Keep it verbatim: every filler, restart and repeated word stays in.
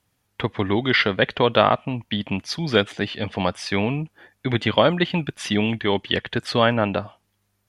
Topologische Vektordaten bieten zusätzlich Informationen über die räumlichen Beziehungen der Objekte zueinander.